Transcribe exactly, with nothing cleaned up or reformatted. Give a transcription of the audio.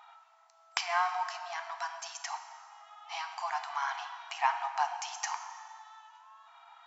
Che amo che mi hanno bandito, e ancora domani diranno bandito.